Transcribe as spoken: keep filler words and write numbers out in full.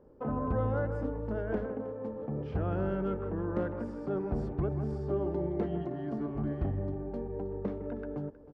China cracks and splits so easily.